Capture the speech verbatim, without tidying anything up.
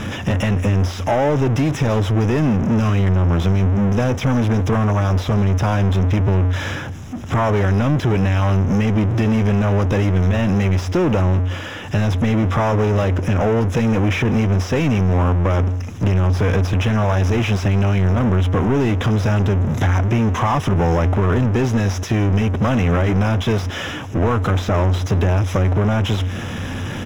and, and, and all the details within knowing your numbers. I mean, that term has been thrown around so many times, and people probably are numb to it now and maybe didn't even know what that even meant, maybe still don't, and that's maybe probably like an old thing that we shouldn't even say anymore. But you know, it's a, it's a generalization saying knowing your numbers, but really it comes down to being profitable. Like, we're in business to make money, right? Not just work ourselves to death. Like, we're not just